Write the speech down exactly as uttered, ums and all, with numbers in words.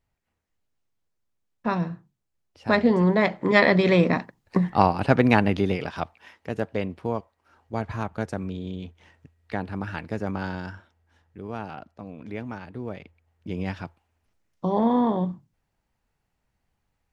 ค่ะหใช่มายถึงงานงานอดิเรกอะอ๋อถ้าเป็นงานในอดิเรกเหรอครับก็จะเป็นพวกวาดภาพก็จะมีการทำอาหารก็จะมาหรือว่าต้องเลี้ยงหมาด้วยอย่างเงี้ยครับอ๋อ